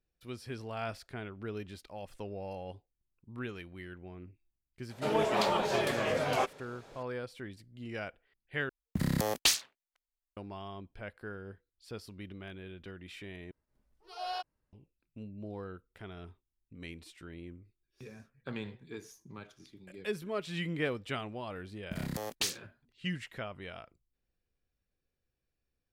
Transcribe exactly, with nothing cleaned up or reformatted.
was his last kind of really just off the wall, really weird one. Because if you look at after Polyester, he's, you got Hair, Mom, Pecker, Cecil B. Demented, A Dirty Shame. More kind of mainstream. Yeah, I mean, as much as you can get. As much as you can get with John Waters, yeah. Yeah. Huge caveat.